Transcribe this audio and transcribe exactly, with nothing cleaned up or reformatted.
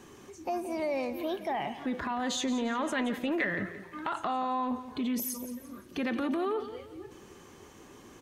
This is a finger. We polished your nails on your finger. Uh-oh. Did you get a boo-boo?